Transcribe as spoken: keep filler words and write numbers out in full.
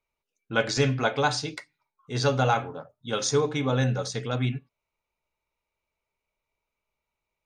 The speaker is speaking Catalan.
L'exemple clàssic és el de l'àgora i el seu equivalent del segle vint.